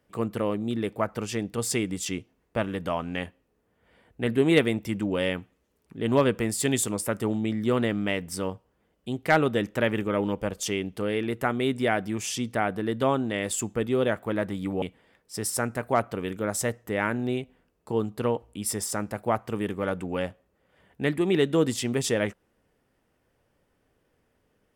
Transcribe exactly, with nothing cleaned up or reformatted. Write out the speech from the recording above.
contro i millequattrocentosedici per le donne. Nel duemilaventidue le nuove pensioni sono state un milione e mezzo, in calo del tre virgola uno per cento, e l'età media di uscita delle donne è superiore a quella degli uomini, sessantaquattro virgola sette anni contro i sessantaquattro virgola due. Nel duemiladodici invece era il